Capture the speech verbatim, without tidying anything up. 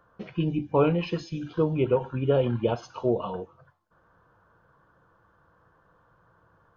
ging die polnische Siedlung jedoch wieder in Jastrow auf.